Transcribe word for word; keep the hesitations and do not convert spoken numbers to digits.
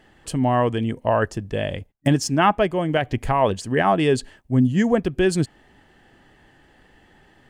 tomorrow than you are today. And it's not by going back to college. The reality is, when you went to business,